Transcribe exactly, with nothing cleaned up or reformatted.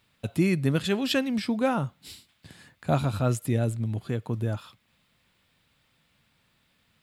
עתיד, הם יחשבו שאני משוגע. כך אחזתי אז במוחי הקודח.